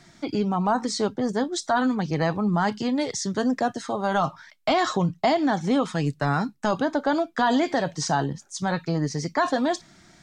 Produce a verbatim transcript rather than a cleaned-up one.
Οι μαμάδες οι οποίες δεν γουστάρουν να μαγειρεύουν, Μάκη, είναι, συμβαίνει κάτι φοβερό. Έχουν ένα-δύο φαγητά τα οποία το κάνουν καλύτερα από τις άλλες, τις Μερακλείδισσες. Η κάθε μέρα